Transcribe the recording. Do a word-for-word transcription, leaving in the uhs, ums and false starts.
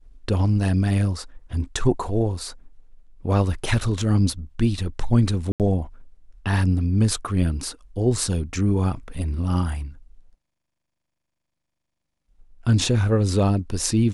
donned their mails, and took horse, while the kettle-drums beat a point of war, and the miscreants also drew up in line. And Shahrazad perceived